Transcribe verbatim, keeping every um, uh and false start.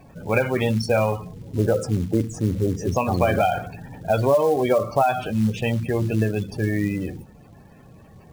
Whatever we didn't sell, we got some bits and pieces. It's on its way back. As well, we got Clash and Machine Fuel delivered to